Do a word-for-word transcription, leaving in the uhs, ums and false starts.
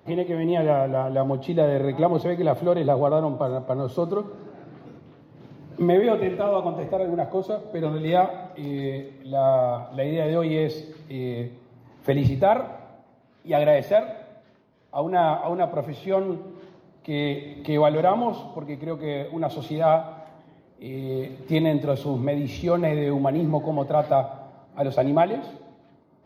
Tiene que venir la, la, la mochila de reclamo, se ve que las flores las guardaron para, para nosotros. Me veo tentado a contestar algunas cosas, pero en realidad eh, la, la idea de hoy es eh, felicitar y agradecer a una, a una profesión que, que valoramos, porque creo que una sociedad eh, tiene entre sus mediciones de humanismo cómo trata a los animales.